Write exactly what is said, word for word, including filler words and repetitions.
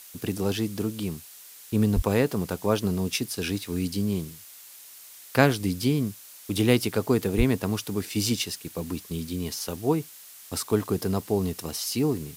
предложить другим. Именно поэтому так важно научиться жить в уединении. Каждый день уделяйте какое-то время тому, чтобы физически побыть наедине с собой, поскольку это наполнит вас силами